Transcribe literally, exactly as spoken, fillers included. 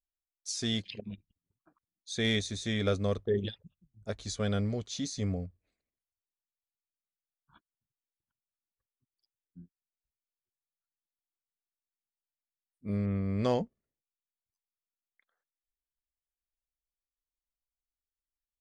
Sí, como- sí, sí, sí, las norteñas. Aquí suenan muchísimo. Mm, no.